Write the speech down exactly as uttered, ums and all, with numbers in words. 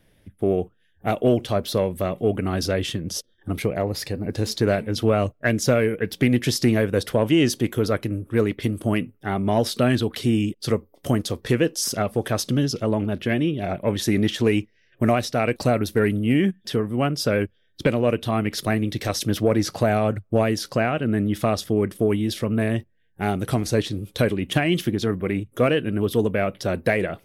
for uh, all types of uh, organizations. And I'm sure Alice can attest to that as well. And so it's been interesting over those twelve years because I can really pinpoint uh, milestones or key sort of points of pivots uh, for customers along that journey. Uh, obviously, initially, when I started, cloud was very new to everyone. So spent a lot of time explaining to customers what is cloud, why is cloud, and then you fast forward four years from there, um, the conversation totally changed because everybody got it, and it was all about uh, data